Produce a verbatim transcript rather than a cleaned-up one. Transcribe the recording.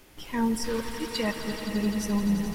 Council rejected the rezoning.